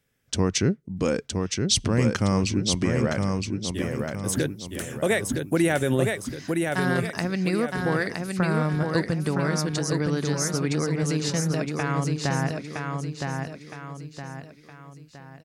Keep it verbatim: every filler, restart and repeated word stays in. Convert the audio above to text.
Torture, but torture. Spring but comes, we're gonna be in comes, we're gonna be in right. That's good. Okay, that's good. What do you have, Emily? Okay, what do you have, Emily? Um, I have a new report uh, from Open Doors, which is a religious liberty organization that found that found that found that found that